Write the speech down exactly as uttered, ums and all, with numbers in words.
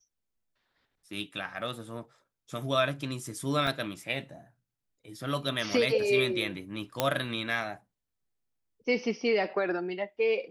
Sí, claro, esos son, son jugadores que ni se sudan la camiseta. Eso es lo que me molesta, ¿sí me Sí, entiendes? Ni corren ni nada. sí, sí, sí, de acuerdo. Mira que